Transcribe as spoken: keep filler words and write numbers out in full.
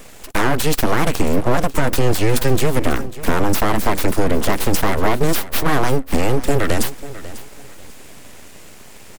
Allergies to lidocaine or the proteins used in Juvedon. Common side effects include injection site redness, swelling, and tenderness.